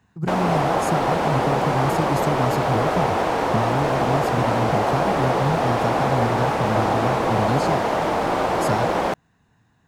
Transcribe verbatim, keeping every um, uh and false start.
Beberapa saat dikonfirmasi istri masuk Golkar melalui ormas binaan Golkar yakni Ikatan Muda Pembangunan Indonesia. Saat